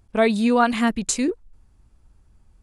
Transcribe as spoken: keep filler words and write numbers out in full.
But are you unhappy too?